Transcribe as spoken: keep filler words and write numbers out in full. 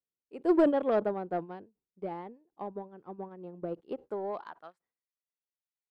Itu bener loh teman-teman. Dan omongan-omongan yang baik itu atau